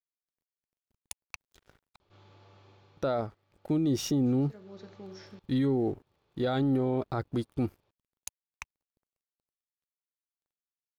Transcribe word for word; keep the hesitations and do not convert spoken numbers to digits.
Ta kuni sinu yo ya nyo akpikun.